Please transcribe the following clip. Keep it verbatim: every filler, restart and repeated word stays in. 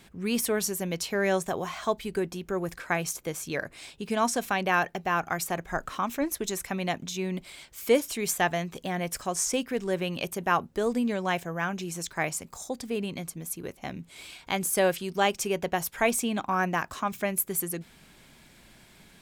resources and materials that will help you go deeper with Christ this year. You can also find out about our Set Apart Conference, which is coming up June fifth through seventh, and it's called Sacred Living. It's about building your life around Jesus Christ and cultivating intimacy with him. And so if you'd like to get the best pricing on that conference, this is a